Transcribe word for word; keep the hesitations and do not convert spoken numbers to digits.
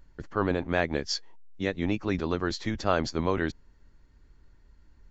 with permanent magnets, yet uniquely delivers two times the motor's